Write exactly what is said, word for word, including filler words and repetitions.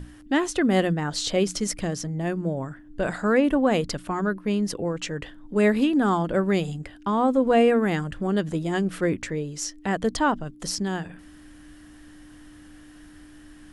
Master Meadow Mouse chased his cousin no more, but hurried away to Farmer Green's orchard, where he gnawed a ring all the way around one of the young fruit trees at the top of the snow.